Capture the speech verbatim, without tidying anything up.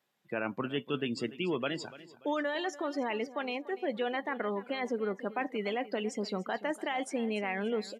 que harán proyectos de incentivos, Vanessa. Uno de los concejales ponentes fue Jonathan Rojo, quien aseguró que a partir de la actualización catastral se generaron los